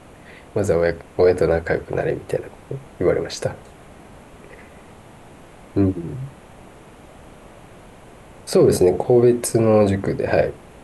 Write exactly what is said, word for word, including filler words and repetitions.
まずは親、親と仲良くなれみたいなこと言われました。うん。そうですね。個別の塾で、はい。